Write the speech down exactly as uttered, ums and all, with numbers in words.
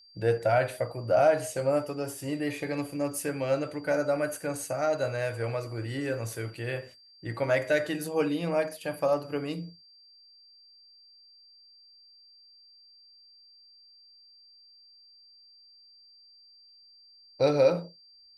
De tarde, faculdade, semana toda assim, daí chega no final de semana pro cara dar uma descansada, né? Ver umas gurias, não sei o quê. E como é que tá aqueles rolinhos lá que tu tinha falado pra mim? Aham.